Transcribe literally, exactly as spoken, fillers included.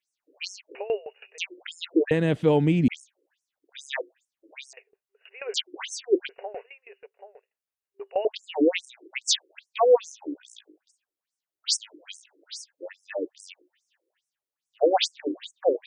N F L media.